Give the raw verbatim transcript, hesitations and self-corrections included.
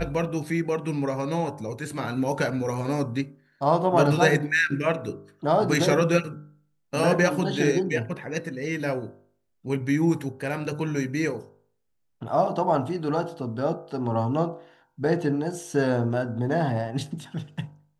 برضو في برضو المراهنات، لو تسمع عن مواقع المراهنات دي، اه طبعا يا برضو ده صاحبي. ادمان برضو. اه ادمان. وبيشردوا ياخد، اه ادمان بياخد منتشر جدا. بياخد حاجات العيله و... والبيوت والكلام ده كله يبيعه. اه طبعا في دلوقتي تطبيقات مراهنات بقت الناس آه، مدمناها يعني.